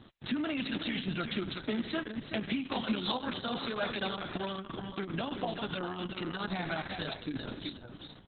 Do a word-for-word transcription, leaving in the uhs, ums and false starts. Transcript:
Too many institutions are too expensive, and people in the lower socioeconomic rung, through no fault of their own, cannot have access to those.